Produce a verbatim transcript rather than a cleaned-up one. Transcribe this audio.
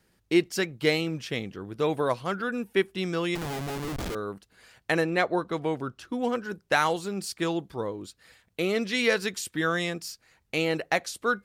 It's a game changer with over one hundred fifty million homeowners served and a network of over two hundred thousand skilled pros. Angie has experience and expert